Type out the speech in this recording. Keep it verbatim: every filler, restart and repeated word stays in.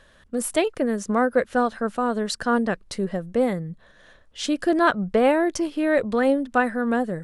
Mistaken as Margaret felt her father's conduct to have been, she could not bear to hear it blamed by her mother.